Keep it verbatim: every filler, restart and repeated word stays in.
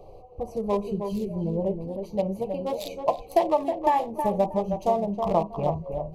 Posuwał się dziwnym, rytmicznym, z jakiegoś obcego mi tańca zapożyczonym krokiem.